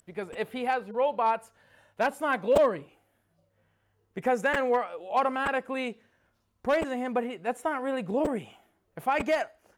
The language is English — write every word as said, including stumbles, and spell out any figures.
Because if he has robots, that's not glory. Because then we're automatically praising him, but he, that's not really glory. If I get